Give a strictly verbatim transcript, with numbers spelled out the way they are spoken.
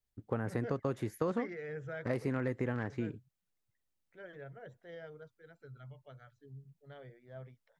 con acento todo chistoso, Sí, ahí sí exacto. no le tiran Entonces, así. claro, dirán, no, este a duras penas tendrá para pagarse un- una bebida ahorita.